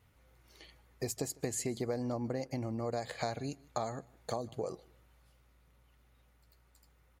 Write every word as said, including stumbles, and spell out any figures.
Esta especie lleva el nombre en honor a Harry R. Caldwell.